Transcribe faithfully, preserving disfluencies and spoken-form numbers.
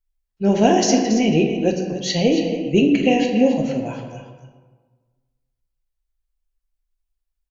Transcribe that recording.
No woansdeitemiddei wurdt op see wynkrêft njoggen ferwachte.